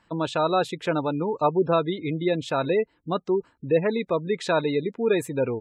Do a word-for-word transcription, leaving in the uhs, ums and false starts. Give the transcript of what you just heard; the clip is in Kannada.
ತಮ್ಮ ಶಾಲಾ ಶಿಕ್ಷಣವನ್ನು ಅಬುಧಾಬಿ ಇಂಡಿಯನ್ ಶಾಲೆ ಮತ್ತು ದೆಹಲಿ ಪಬ್ಲಿಕ್ ಶಾಲೆಯಲ್ಲಿ ಪೂರೈಸಿದರು.